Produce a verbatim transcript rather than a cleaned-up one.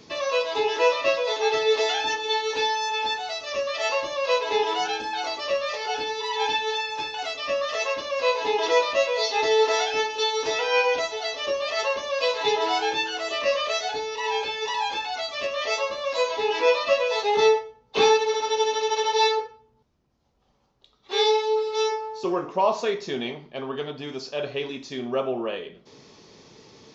So we're in cross A tuning, and we're going to do this Ed Haley tune, Rebel Raid.